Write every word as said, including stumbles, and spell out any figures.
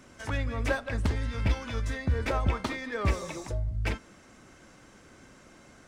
Swing and let me see you do your thing as I would kill you.